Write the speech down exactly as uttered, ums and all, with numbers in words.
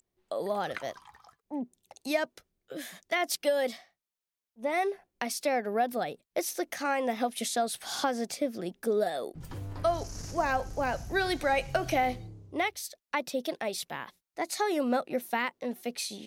A lot of it. Yep, that's good. Then I stare at a red light. It's the kind that helps your cells positively glow. Oh, wow, wow, really bright, okay. Next, I take an ice bath. That's how you melt your fat and fix